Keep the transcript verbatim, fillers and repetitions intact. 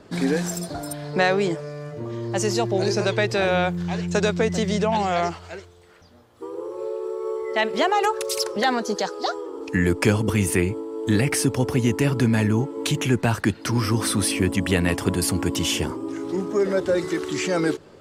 Bah oui. Ah, c'est sûr, pour allez, vous, ça doit pas être, euh, ça doit pas être allez, évident. Allez, euh... allez. Viens, Malo. Viens, mon petit cœur. Viens. Le cœur brisé, l'ex-propriétaire de Malo quitte le parc toujours soucieux du bien-être de son petit chien. Vous pouvez le mettre avec les petits chiens, mais